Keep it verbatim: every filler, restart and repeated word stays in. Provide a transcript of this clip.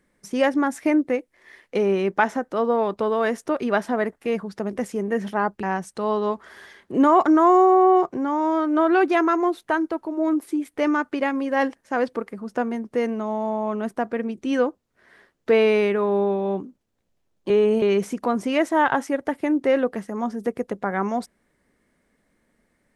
sigas más gente, eh, pasa todo, todo esto y vas a ver que justamente asciendes rápidas, todo. No, no, no, no lo llamamos tanto como un sistema piramidal, ¿sabes? Porque justamente no, no está permitido, pero eh, si consigues a, a cierta gente, lo que hacemos es de que te pagamos